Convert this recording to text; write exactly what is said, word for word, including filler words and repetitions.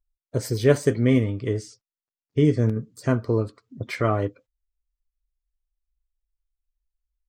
A suggested meaning is heathen temple of a tribe.